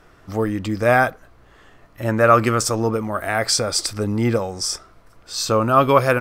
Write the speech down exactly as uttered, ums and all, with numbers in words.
before you do that, and that'll give us a little bit more access to the needles. So now I'll go ahead and